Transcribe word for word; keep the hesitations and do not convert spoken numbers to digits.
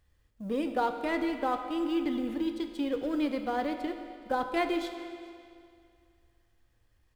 में गाह्कै दे गाह्कें गी डलीवरी च चिर होने दे बारे च गाह्कै दे